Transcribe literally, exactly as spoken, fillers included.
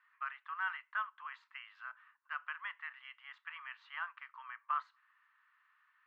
baritonale tanto estesa da permettergli di esprimersi anche come bass